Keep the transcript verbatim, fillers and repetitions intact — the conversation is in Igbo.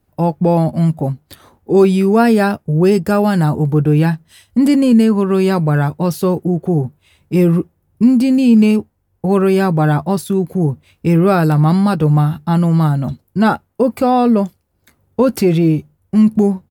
ọkpọ nkụ o yiwa ya wee gawa n'obodo ya. Ndị niile hụrụ ya gbara ọsọ ukwuu eru ndị niile hụrụ ya gbara ọsọ ukwuu eru ala ma mmadụ ma anụmanụ. Na oke ọlụ o tiri mkpu